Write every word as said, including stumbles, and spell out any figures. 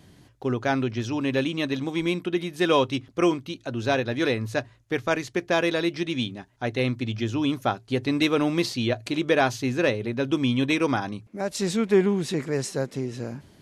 collocando Gesù nella linea del movimento degli zeloti, pronti ad usare la violenza per far rispettare la legge divina. Ai tempi di Gesù, infatti, attendevano un Messia che liberasse Israele dal dominio dei Romani. Ma Gesù deluse questa attesa.